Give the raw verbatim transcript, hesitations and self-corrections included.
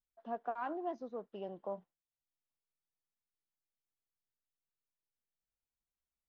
थकान भी महसूस होती है उनको?